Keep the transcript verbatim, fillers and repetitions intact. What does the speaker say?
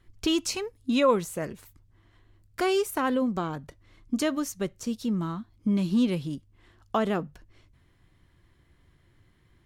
Teach him yourself. कई सालों बाद जब उस बच्चे की माँ नहीं रही और अब